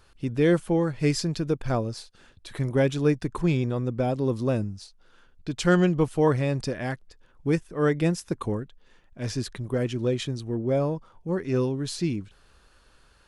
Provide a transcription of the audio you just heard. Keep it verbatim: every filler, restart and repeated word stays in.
He therefore hastened to the palace to congratulate the queen on the battle of Lens, determined beforehand to act with or against the court, as his congratulations were well or ill received.